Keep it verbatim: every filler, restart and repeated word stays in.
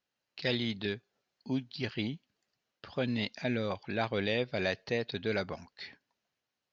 Khalid Oudghiri prenait alors la relève à la tête de la banque.